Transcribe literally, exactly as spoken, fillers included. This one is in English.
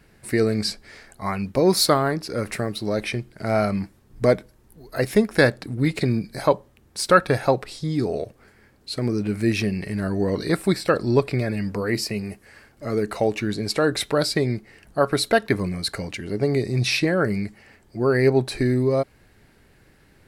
feelings on both sides of Trump's election. Um, but I think that we can help start to help heal some of the division in our world if we start looking at embracing other cultures and start expressing our perspective on those cultures. I think in sharing, we're able to uh,